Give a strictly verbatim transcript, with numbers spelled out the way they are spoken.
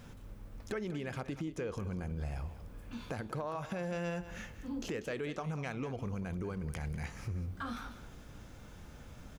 ก็ยินดีนะครับที่พี่เจอคนคนนั้นแล้วแต่ก็เสียใจด้วยที่ต้องทำงานร่วมกับคนคนนั้นด้วยเหมือนกันนะ